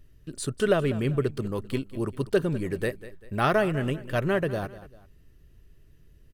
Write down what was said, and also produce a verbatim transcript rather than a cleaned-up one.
சுற்றுலாவை மேம்படுத்தும் நோக்கில் ஒரு புத்தகம் எழுத நாராயணனை கர்நாடக